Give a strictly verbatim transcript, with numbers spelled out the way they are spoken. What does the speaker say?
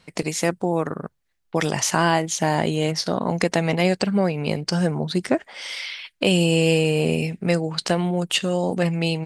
caracteriza por, por la salsa y eso, aunque también hay otros movimientos de música. Eh, me gusta mucho, pues mi,